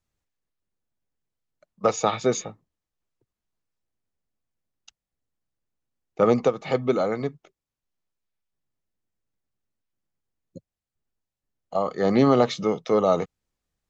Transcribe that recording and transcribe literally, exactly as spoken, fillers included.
بس حاسسها. طب انت بتحب الارانب؟ اه، يعني ايه مالكش دو- تقول عليه؟